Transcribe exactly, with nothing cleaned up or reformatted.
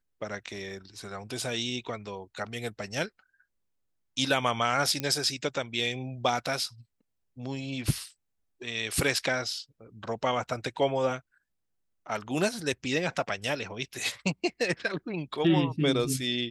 para que se la untes ahí cuando cambien el pañal. Y la mamá sí necesita también batas muy eh, frescas, ropa bastante cómoda. Algunas le piden hasta pañales, ¿oíste? Es algo Sí, incómodo, sí, pero sí. sí,